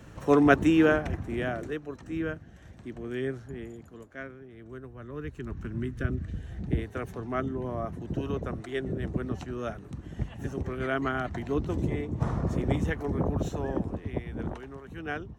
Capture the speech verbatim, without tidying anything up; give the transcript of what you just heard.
formativa, actividad deportiva y poder eh, colocar eh, buenos valores que nos permitan eh, transformarlo a futuro también en buenos ciudadanos. Este es un programa piloto que se inicia con recursos eh, del gobierno regional